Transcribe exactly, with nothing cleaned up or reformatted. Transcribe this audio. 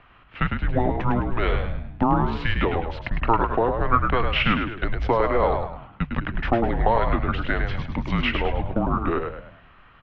Fifty well-drilled men, thorough sea dogs, can turn a five hundred ton ship inside out if the controlling mind understands his position on the quarterdeck.